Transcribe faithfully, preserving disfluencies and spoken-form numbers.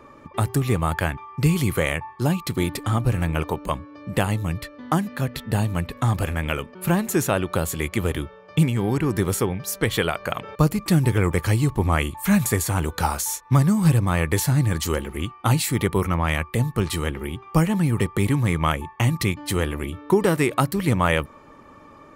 അതുല്യമാക്കാൻ daily wear light weight ആഭരണങ്ങൾക്കൊപ്പം diamond uncut diamond ആഭരണങ്ങളും Francis ആലുക്കാസിലേക്ക് വരൂ. ഇനി ഓരോ ദിവസവും സ്പെഷ്യലാക്കാം. പതിറ്റാണ്ടുകളുടെ കയ്യൊപ്പുമായി ഫ്രാൻസിസ് ആലുക്കാസ്. മനോഹരമായ ഡിസൈനർ ജ്വല്ലറി, ഐശ്വര്യപൂർണമായ ടെമ്പിൾ ജ്വല്ലറി, പഴമയുടെ പെരുമയുമായി ആന്റിക് ജ്വല്ലറി, കൂടാതെ അതുല്യമായ